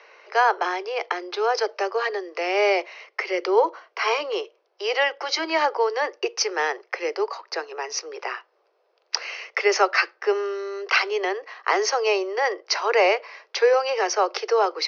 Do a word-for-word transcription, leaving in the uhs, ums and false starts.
가 많이 안 좋아졌다고 하는데 그래도 다행히 일을 꾸준히 하고는 있지만 그래도 걱정이 많습니다. 그래서 가끔 다니는 안성에 있는 절에 조용히 가서 기도하고